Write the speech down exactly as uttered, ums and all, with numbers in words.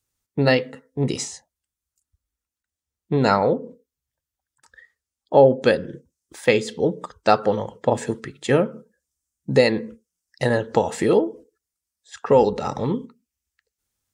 like this. Now open Facebook, tap on our profile picture, then en el profil, scroll down,